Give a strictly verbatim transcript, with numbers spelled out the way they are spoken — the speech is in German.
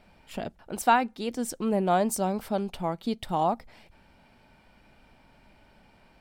Trap. Und zwar geht es um den neuen Song von Talky Talk.